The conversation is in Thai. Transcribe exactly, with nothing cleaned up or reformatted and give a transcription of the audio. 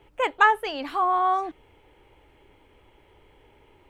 เกล็ดปลาสีทอง